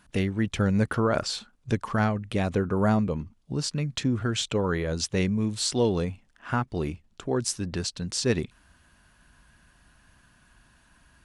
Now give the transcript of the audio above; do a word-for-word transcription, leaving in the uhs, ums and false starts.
They returned the caress. The crowd gathered around them, listening to her story as they moved slowly, happily, towards the distant city.